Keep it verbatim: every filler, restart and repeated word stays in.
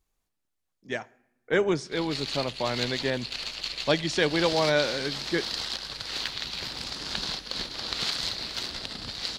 Yeah, it was it was a ton of fun. And again, like you said, we don't want to get